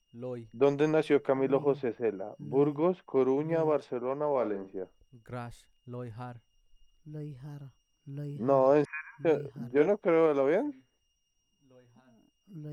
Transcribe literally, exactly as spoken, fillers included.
Loy. ¿Dónde nació Camilo Loy. José Cela? Loy. ¿Burgos, Coruña, Loy. Barcelona o Valencia? Grash, Loijar. Loijar. Loijar. No, en serio, yo no creo, ¿lo bien?